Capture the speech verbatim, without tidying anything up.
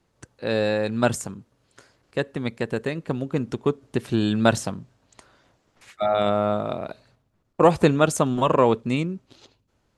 آه، المرسم. كت من الكتتين كان ممكن تكت في المرسم. ف رحت المرسم مرة واتنين.